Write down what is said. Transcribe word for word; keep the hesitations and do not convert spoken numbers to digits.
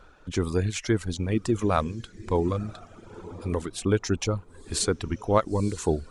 Much of the history of his native land, Poland, and of its literature is said to be quite wonderful.